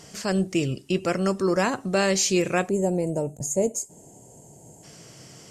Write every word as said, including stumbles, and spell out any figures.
Infantil i per no plorar va eixir ràpidament del passeig i